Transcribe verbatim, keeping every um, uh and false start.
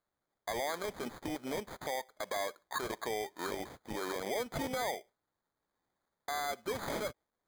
Alarmists and students talk about critical race theory. And want to know, uh, this